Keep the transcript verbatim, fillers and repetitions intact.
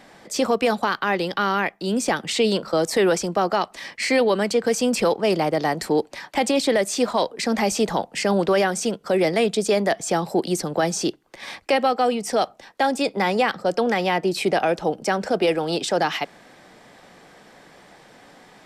气候变化二零二二影响适应和脆弱性报告是我们这颗星球未来的蓝图。它揭示了气候、生态系统、生物多样性和人类之间的相互依存关系。该报告预测，当今南亚和东南亚地区的儿童将特别容易受到海。